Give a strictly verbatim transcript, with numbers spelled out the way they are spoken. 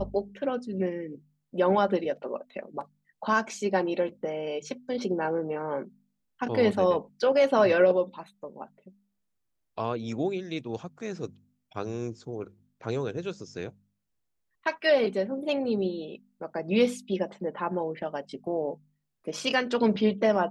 꼭 틀어주는 영화들이었던 것 같아요. 막 과학 시간 이럴 때 십 분씩 남으면 어, 네네. 학교에서 쪼개서 여러 번 봤었던 것 같아요. 아, 이천십이도 학교에서 방송을, 방영을 해줬었어요? 학교에 이제 선생님이 약간 유에스비 같은 데 담아 오셔가지고 시간 조금 빌 때마다